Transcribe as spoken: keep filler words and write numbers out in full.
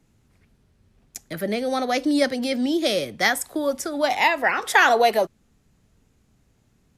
If a nigga want to wake me up and give me head, that's cool too, whatever. I'm trying to wake up